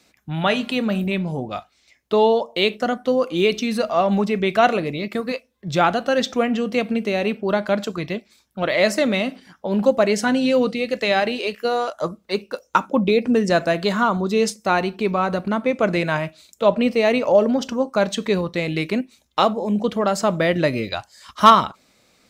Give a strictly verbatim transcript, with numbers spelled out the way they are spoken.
मई के महीने में होगा। तो एक तरफ तो ये चीज़ अ, मुझे बेकार लग रही है क्योंकि ज़्यादातर स्टूडेंट जो थे अपनी तैयारी पूरा कर चुके थे और ऐसे में उनको परेशानी ये होती है कि तैयारी एक अ, एक आपको डेट मिल जाता है कि हाँ मुझे इस तारीख के बाद अपना पेपर देना है, तो अपनी तैयारी ऑलमोस्ट वो कर चुके होते हैं, लेकिन अब उनको थोड़ा सा बैड लगेगा। हाँ,